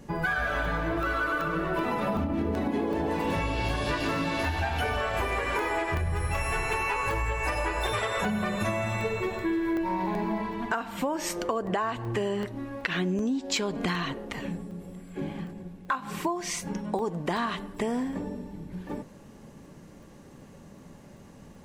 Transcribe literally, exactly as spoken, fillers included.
A fost odată ca niciodată. A fost odată